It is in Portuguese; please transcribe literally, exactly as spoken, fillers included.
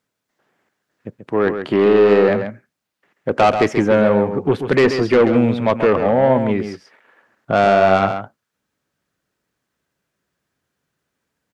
porque eu estava pesquisando os preços de alguns motorhomes, uh,